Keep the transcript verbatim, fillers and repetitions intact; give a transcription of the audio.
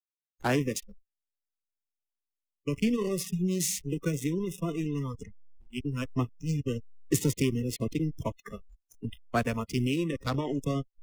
Aí, Vespa. Blockino Ostens L'Occasione fa il ladro. Gelegenheit macht Diebe ist das Thema des heutigen Podcasts. Und bei der Matinee in der Kammeroper